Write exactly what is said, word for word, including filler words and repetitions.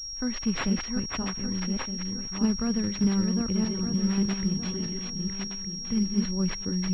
First he separates off from me. My brothers know it is not meant to be achieved. Then his voice burns